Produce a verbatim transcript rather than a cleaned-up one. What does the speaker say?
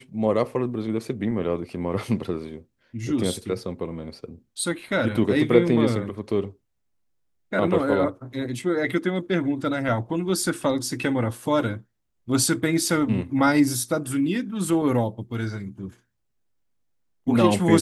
morar fora do Brasil deve ser bem melhor do que morar no Brasil. Eu tenho essa Justo. impressão, pelo menos, sabe? Só que, E cara, tu, o que aí tu vem pretende, assim, uma. pro futuro? Cara, Ah, pode não, é, falar. é, tipo, é que eu tenho uma pergunta na real. Quando você fala que você quer morar fora, você pensa Hum. mais Estados Unidos ou Europa, por exemplo? Porque, Não, tipo,